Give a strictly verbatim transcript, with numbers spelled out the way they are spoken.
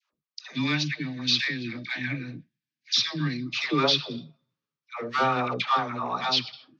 The last thing I want to say is I had a summary key lesson out of time, and I'll ask